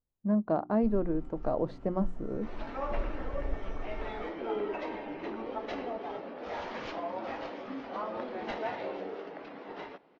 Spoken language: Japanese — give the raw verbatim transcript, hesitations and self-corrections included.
なんかアイドルとか推してます？